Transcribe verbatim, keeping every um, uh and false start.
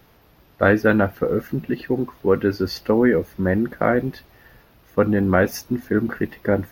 Bei seiner Veröffentlichung wurde "The Story of Mankind" von den meisten Filmkritikern